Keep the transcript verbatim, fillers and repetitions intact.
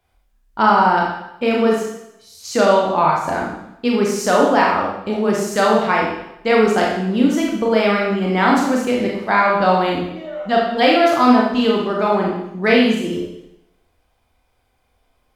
Uh, it was so awesome. It was so loud. It was so hype. There was like music blaring. The announcer was getting the crowd going. The players on the field were going crazy.